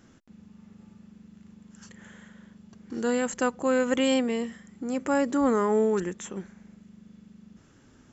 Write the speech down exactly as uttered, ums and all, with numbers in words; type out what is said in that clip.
да я в такое время не пойду на улицу